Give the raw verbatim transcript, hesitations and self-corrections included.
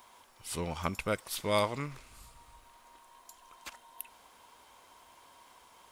So, Handwerkswaren.